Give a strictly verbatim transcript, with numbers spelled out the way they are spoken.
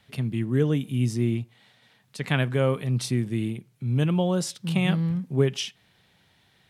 It can be really easy to kind of go into the minimalist camp, mm-hmm. which